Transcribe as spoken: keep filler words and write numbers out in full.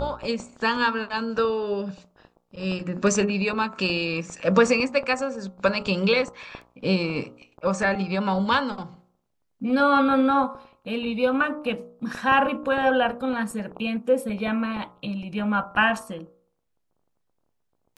están hablando eh, pues el idioma que es, eh, pues en este caso se supone que inglés, eh, o sea, el idioma humano. No, no, no. El idioma que Harry puede hablar con la serpiente se llama el idioma Parcel.